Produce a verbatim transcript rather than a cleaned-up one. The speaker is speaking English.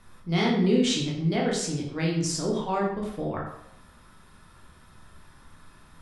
Nan knew she had never seen it rain so hard before.